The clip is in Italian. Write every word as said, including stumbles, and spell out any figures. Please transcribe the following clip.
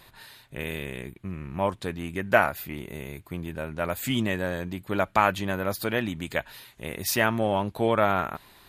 eh, morte di Gheddafi, e quindi da, dalla fine da, di quella pagina della storia libica, eh, siamo ancora